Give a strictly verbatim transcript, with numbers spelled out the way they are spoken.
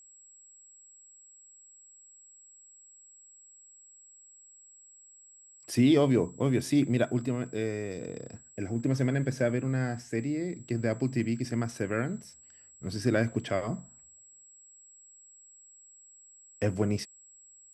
Sí, obvio, obvio, sí. Mira, última, eh, en las últimas semanas empecé a ver una serie que es de Apple T V que se llama Severance. No sé si la has escuchado. Es buenísima.